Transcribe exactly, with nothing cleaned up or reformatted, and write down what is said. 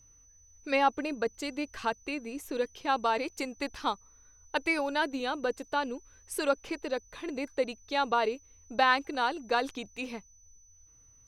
ਮੈਂ ਆਪਣੇ ਬੱਚੇ ਦੇ ਖਾਤੇ ਦੀ ਸੁਰੱਖਿਆ ਬਾਰੇ ਚਿੰਤਤ ਹਾਂ ਅਤੇ ਉਨ੍ਹਾਂ ਦੀਆਂ ਬੱਚਤਾਂ ਨੂੰ ਸੁਰੱਖਿਅਤ ਰੱਖਣ ਦੇ ਤਰੀਕਿਆਂ ਬਾਰੇ ਬੈਂਕ ਨਾਲ ਗੱਲ ਕੀਤੀ ਹੈ।